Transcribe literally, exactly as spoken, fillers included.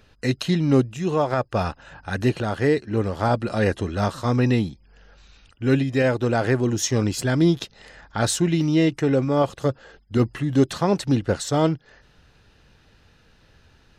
et qu'il ne durera pas, a déclaré l'honorable Ayatollah Khamenei. Le leader de la révolution islamique a souligné que le meurtre de plus de trente mille personnes